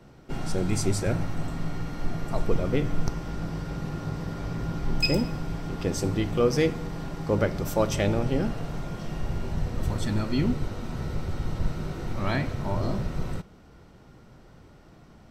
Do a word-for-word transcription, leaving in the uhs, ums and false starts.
So this is a output of it. Okay, you can simply close it, go back to four channel here, four channel view, alright, or